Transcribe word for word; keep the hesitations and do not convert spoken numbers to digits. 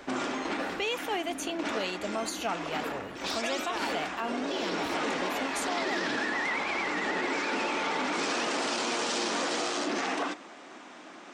Beth oedd y ti'n dweud am Awstralia ddwy? Ond efallai awn ni am ychydig wythnos olaf.